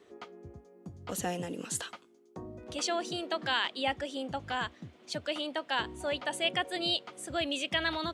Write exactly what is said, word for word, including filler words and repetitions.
お世話になりました。化粧品とか医薬品とか食品とかそういった生活にすごい身近なもの